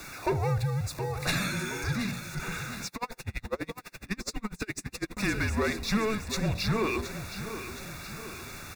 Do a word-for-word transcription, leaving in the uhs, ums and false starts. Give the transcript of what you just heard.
Oh, John Sparky. Sparky, right? He's the one that takes the kid in, right? Jerv, Jerv.